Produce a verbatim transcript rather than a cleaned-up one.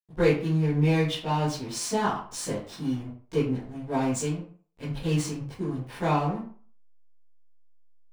breaking your marriage vows yourself, said he, indignantly rising and pacing to and fro.